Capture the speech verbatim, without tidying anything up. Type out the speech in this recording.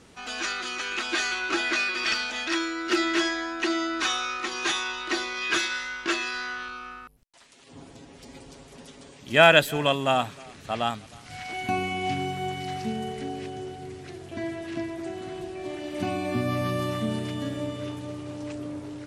Ya Resulallah falan.